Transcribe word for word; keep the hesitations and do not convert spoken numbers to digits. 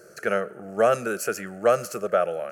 He's going to run, to, it says he runs to the battle line.